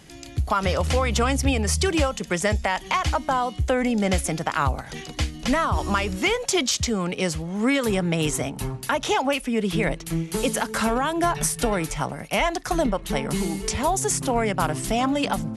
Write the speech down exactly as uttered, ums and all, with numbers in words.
Kwame Ofori joins me in the studio to present that at about thirty minutes into the hour. Now, my vintage tune is really amazing. I can't wait for you to hear it. It's a Karanga storyteller and a kalimba player who tells a story about a family of